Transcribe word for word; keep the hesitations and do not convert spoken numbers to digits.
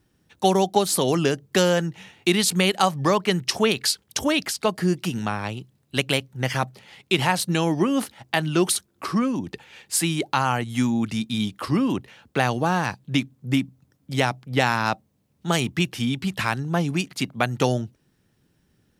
โกโรโกโสเหลือเกิน It is made of broken twigs twigs ก็คือกิ่งไม้เล็กๆนะครับ It has no roof and looks crude C R U D E crude แปลว่าดิบดิบหยาบหยาบไม่พิถีพิถันไม่วิจิตรบรรจง